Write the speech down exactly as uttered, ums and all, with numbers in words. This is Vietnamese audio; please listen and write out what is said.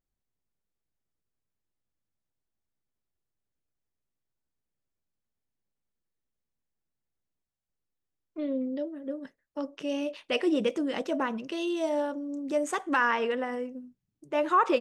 Ừ, đúng rồi, đúng rồi. Ok, để có gì để tôi gửi cho bà những cái ờ, danh sách bài gọi là đang hot hiện